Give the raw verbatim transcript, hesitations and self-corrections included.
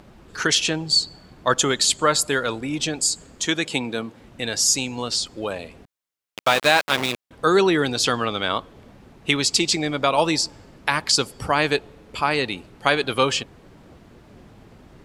Christians are to express their allegiance to the kingdom in a seamless way. By that, I mean, earlier in the Sermon on the Mount, he was teaching them about all these acts of private piety, private devotion.